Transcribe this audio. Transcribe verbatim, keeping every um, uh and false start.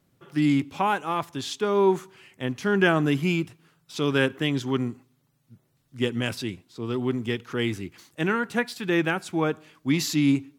the pot off the stove and turn down the heat so that things wouldn't get messy, so that it wouldn't get crazy. And in our text today, that's what we see